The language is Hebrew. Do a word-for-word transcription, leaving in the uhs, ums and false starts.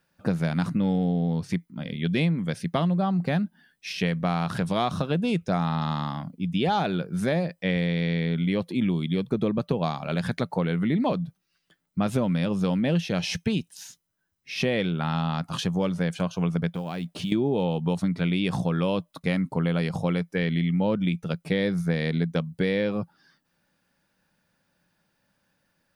כזה, אנחנו יודעים וסיפרנו גם, כן, שבחברה החרדית האידיאל זה אה, להיות עילוי, להיות גדול בתורה, ללכת לכולל וללמוד. מה זה אומר? זה אומר שהשפיץ של, תחשבו על זה, אפשר לחשוב על זה בתור איי קיו, או באופן כללי יכולות, כן, כולל היכולת אה, ללמוד, להתרכז, אה, לדבר,